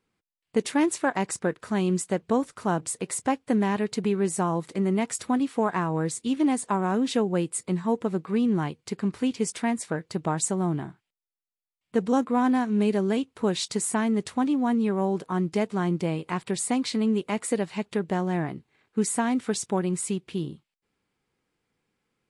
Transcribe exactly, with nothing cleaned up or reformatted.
The transfer expert claims that both clubs expect the matter to be resolved in the next twenty-four hours, even as Araujo waits in hope of a green light to complete his transfer to Barcelona. The Blaugrana made a late push to sign the twenty-one-year-old on deadline day after sanctioning the exit of Hector Bellerin, who signed for Sporting C P.